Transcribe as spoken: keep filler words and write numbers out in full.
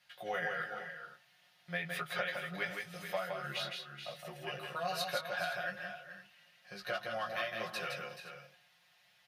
square, made for cutting with the fibers of the wood. The crosscut pattern has got more angle to it.